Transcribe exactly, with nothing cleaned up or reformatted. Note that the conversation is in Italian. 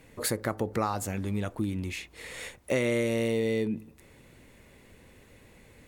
X Capo Plaza nel duemilaquindici. E